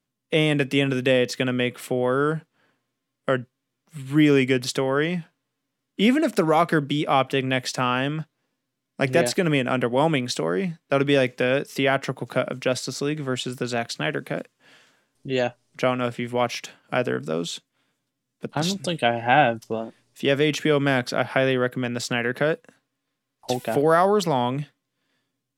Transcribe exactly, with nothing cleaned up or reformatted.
And at the end of the day, it's going to make for a really good story. Even if The Rocker beat Optic next time, like that's yeah. going to be an underwhelming story. That'll be like the theatrical cut of Justice League versus the Zack Snyder cut. Yeah. Which I don't know if you've watched either of those. But I don't think I have, but if you have H B O Max, I highly recommend the Snyder cut. It's okay. four hours long.